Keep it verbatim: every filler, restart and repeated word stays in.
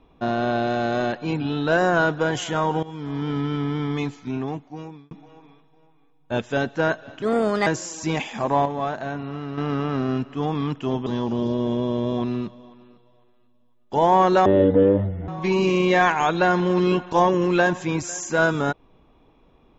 إلا بشر مثلكم أفتأتون السحر وأنتم تبصرون قال ربي يعلم القول في السماء